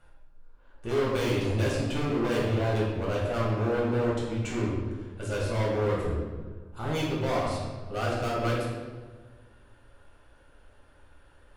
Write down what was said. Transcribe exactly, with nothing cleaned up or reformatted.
They obeyed, and as he turned away, he added what I found more and more to be true as I saw more of him. I ain't the boss, but I's got rights